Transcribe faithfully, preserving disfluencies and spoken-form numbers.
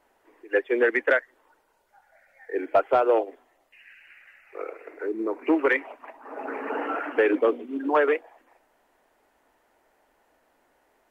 conciliación de arbitraje. El pasado, uh, en octubre del dos mil nueve,